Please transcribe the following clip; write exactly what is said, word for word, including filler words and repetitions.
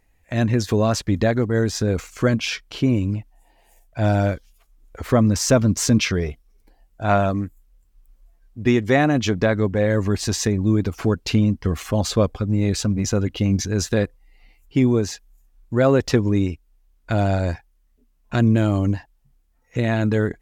and his philosophy. Dagobert is a French king uh, from the seventh century. Um, the advantage of Dagobert versus, say, Louis the fourteenth or Francois Premier, some of these other kings, is that he was relatively uh, unknown, and there